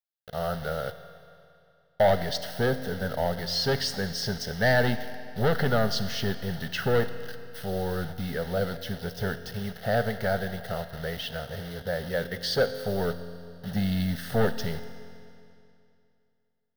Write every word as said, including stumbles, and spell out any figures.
on uh, August fifth, and then August sixth in Cincinnati. Working on some shit in Detroit for the eleventh through the thirteenth. Haven't got any confirmation on any of that yet, except for the fourteenth.